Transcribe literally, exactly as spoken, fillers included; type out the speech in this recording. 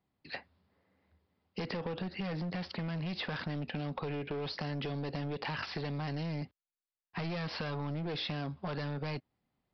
اعتقاداتی از این دست که من هیچ وقت نمیتونم کاری درست انجام بدم یا تقصیر منه، اگه عصبانی بشم، آدم بد